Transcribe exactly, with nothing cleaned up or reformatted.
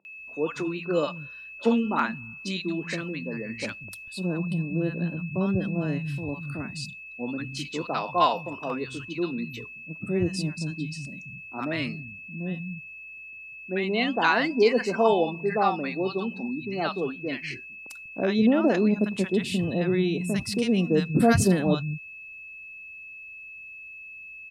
活出一个充满基督生命的人生。So that we can live an abundant life full of Christ. 我们祈求祷告，奉靠耶稣基督名求。We pray this in your Son Jesus' name. 阿们。Amen. 每年感恩节的时候，我们知道美国总统一定要做一件事。Uh, you know that we have a tradition every Thanksgiving. The president will